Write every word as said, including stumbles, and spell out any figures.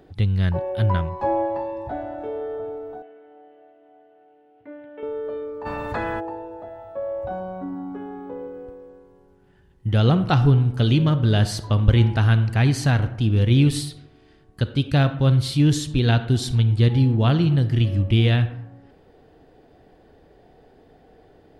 dengan enam. Dalam tahun kelima belas pemerintahan Kaisar Tiberius, ketika Pontius Pilatus menjadi wali negeri Yudea,